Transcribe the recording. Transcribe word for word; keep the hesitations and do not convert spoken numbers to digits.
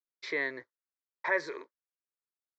has